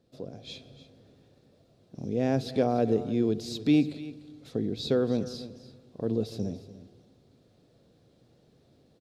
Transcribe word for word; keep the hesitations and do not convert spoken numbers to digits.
flesh. And we ask, God, that you would speak, for your servants are listening.